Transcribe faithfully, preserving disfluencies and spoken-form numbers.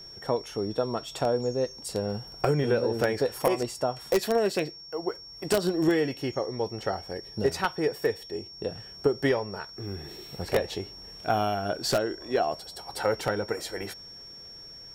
cultural. You've done much towing with it? Uh, Only little things. A bit farmy it's, stuff? It's one of those things, it doesn't really keep up with modern traffic. No. It's happy at fifty, yeah. but beyond that, mm, okay. sketchy. Uh, so yeah, I'll just I'll tow a trailer, but it's really